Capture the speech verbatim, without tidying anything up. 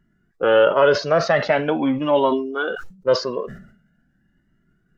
e, arasından sen kendine uygun olanını nasıl